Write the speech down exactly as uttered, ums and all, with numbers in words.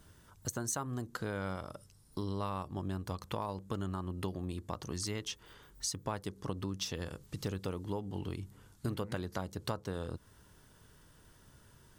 Asta înseamnă că la momentul actual, până în anul două mii patruzeci, se poate produce pe teritoriul globului, în totalitate, toate